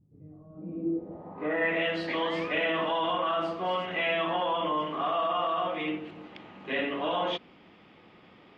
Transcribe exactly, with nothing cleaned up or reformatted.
Que estos eonas con eonon amin, ten